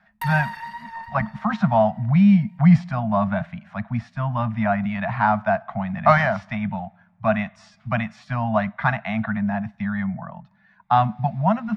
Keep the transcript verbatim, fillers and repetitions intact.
The, like, first of all, we we still love F E T H. Like, we still love the idea to have that coin that is oh, yeah. stable, but it's but it's still like kind of anchored in that Ethereum world. Um, but one of the